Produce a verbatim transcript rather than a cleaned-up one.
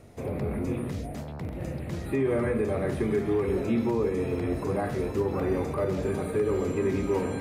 Sí, obviamente la reacción que tuvo el equipo, el coraje que tuvo para ir a buscar un tres a cero, cualquier equipo